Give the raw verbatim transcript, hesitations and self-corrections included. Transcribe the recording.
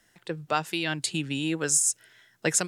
of Buffy on T V was like some